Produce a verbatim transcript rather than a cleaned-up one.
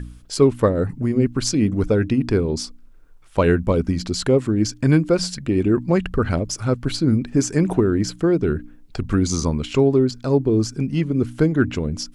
So far, we may proceed with our details. Fired by these discoveries, an investigator might perhaps have pursued his inquiries further, to bruises on the shoulders, elbows, and even the finger joints